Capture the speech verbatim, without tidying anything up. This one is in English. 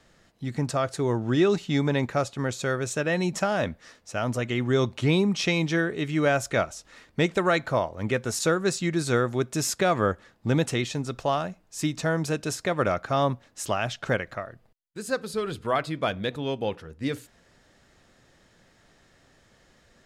You can talk to a real human in customer service at any time. Sounds like a real game changer if you ask us. Make the right call and get the service you deserve with Discover. Limitations apply. See terms at discover.com slash credit card. This episode is brought to you by Michelob Ultra, the